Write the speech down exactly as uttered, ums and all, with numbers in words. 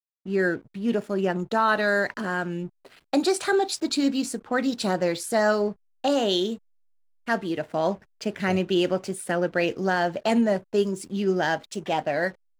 your beautiful young daughter, um, and just how much the two of you support each other. So, A, how beautiful to kind of be able to celebrate love and the things you love together.